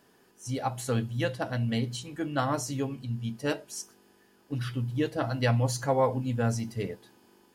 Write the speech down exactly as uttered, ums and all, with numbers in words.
Sie absolvierte ein Mädchengymnasium in Witebsk und studierte an der Moskauer Universität.